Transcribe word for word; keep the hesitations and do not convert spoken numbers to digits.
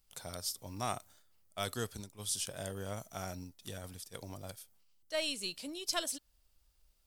podcast on that. I grew up in the Gloucestershire area and, yeah, I've lived here all my life. Daisy, can you tell us